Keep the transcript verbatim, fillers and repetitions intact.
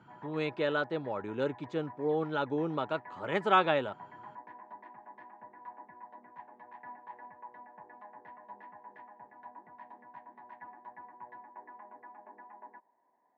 तुवें केलां तें मॉड्यूलर किचन पळोवन लागून म्हाका खरेंच राग आयला.